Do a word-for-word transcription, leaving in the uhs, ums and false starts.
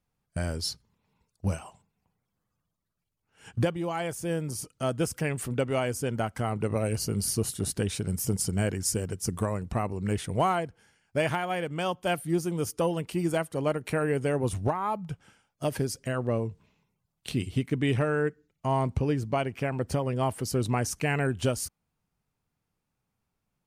as well. W I S N's, uh, this came from W I S N dot com. W I S N's sister station in Cincinnati said it's a growing problem nationwide. They highlighted mail theft using the stolen keys after a letter carrier there was robbed of his Arrow key. He could be heard on police body camera telling officers, "My scanner just